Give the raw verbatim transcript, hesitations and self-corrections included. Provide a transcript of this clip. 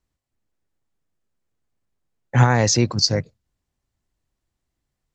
हाँ, ऐसे ही कुछ है।